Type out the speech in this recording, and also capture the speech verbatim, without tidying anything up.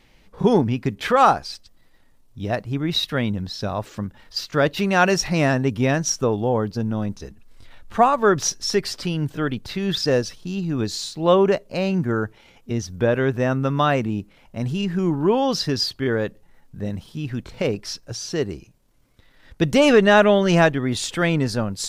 whom he could trust. Yet he restrained himself from stretching out his hand against the Lord's anointed. Proverbs sixteen thirty-two says, "He who is slow to anger is better than the mighty, and he who rules his spirit than he who takes a city." But David not only had to restrain his own